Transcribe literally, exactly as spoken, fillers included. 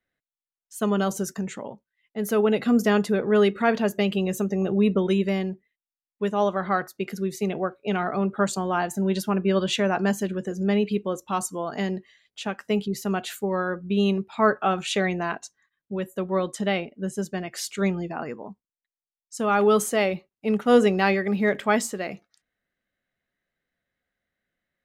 someone else's control. And so when it comes down to it, really, privatized banking is something that we believe in with all of our hearts because we've seen it work in our own personal lives. And we just want to be able to share that message with as many people as possible. And Chuck, thank you so much for being part of sharing that with the world today. This has been extremely valuable. So I will say, in closing, now you're going to hear it twice today.